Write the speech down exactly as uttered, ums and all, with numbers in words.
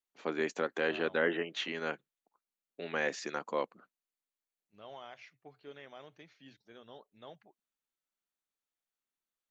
fazer a estratégia não. da Argentina com o Messi na Copa? Não acho, porque o Neymar não tem físico, entendeu? Não, não,